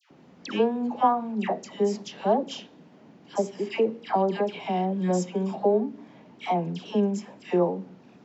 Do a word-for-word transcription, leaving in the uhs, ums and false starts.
Ling Kwang Baptist Church, Pacific Elder Care Nursing Home, and Kingsville.